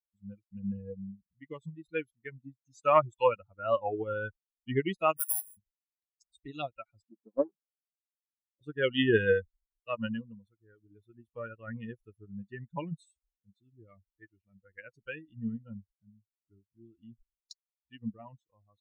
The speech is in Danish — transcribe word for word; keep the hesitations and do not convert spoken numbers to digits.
Men øh, vi går sådan lige slet igennem de, de større historier, der har været, og øh, vi kan lige starte med nogle spillere, der har skiftet hold. Og så kan jeg jo lige øh, starte med at nævne dem, og så kan jeg, vil jeg så lige spørge jer drenge efterfølgende. Jamie Collins, den tidligere Patriots linebacker, er tilbage i New England. Han blev flyttet i Cleveland Browns og har